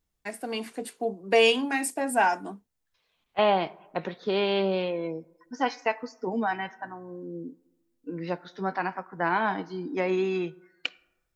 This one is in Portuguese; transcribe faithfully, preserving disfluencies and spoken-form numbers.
Mas também fica, tipo, bem mais pesado. É, é porque você acha que você acostuma, né? Fica num. Já costuma estar na faculdade, e aí